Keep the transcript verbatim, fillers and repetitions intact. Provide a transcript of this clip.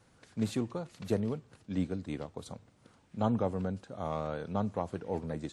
నిశుల్క genuine legal తీరా కోసం non government non profit organisation